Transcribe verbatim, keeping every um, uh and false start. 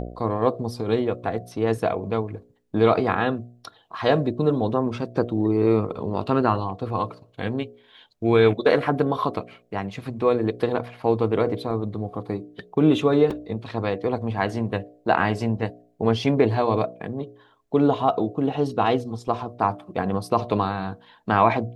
قرارات مصيرية بتاعت سياسة أو دولة لرأي عام، أحيانا بيكون الموضوع مشتت و- ومعتمد على العاطفة أكتر، فاهمني؟ و- وده إلى حد ما خطر. يعني شوف الدول اللي بتغرق في الفوضى دلوقتي بسبب الديمقراطية، كل شوية انتخابات يقول لك مش عايزين ده، لا عايزين ده، وماشيين بالهوا بقى، فاهمني؟ كل ح... وكل حزب عايز مصلحة بتاعته، يعني مصلحته مع مع واحد